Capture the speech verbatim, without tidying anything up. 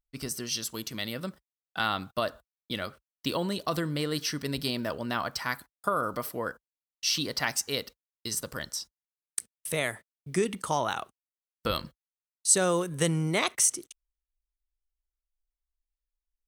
because there's just way too many of them. Um, but, you know, the only other melee troop in the game that will now attack her before she attacks it is the prince. Fair. Good call out. Boom. So the next